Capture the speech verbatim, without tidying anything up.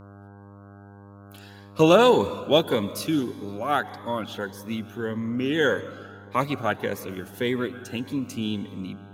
Hello, welcome to Locked On Sharks, the premier hockey podcast of your favorite tanking team in the